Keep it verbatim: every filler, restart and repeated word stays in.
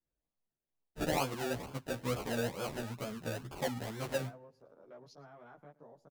طبعا هو حتى في الحوار بتفضل مثلا. لا بص لا بص انا عارف انا اصلا